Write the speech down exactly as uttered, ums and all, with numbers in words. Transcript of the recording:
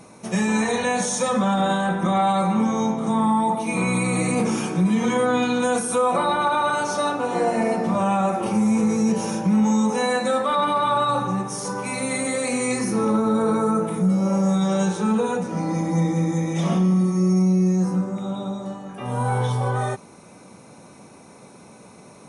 Et les chemins par nous conquis, nul ne saura jamais par qui mourait de mort exquise, que je le dise.